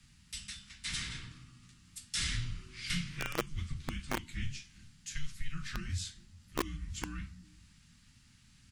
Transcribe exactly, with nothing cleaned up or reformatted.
should have, with the plate top cage, two feeder trays. Uh, sorry.